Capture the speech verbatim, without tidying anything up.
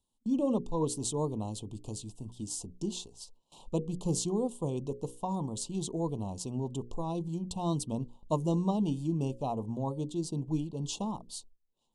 You don't oppose this organizer because you think he's seditious, but because you're afraid that the farmers he is organizing will deprive you townsmen of the money you make out of mortgages and wheat and shops.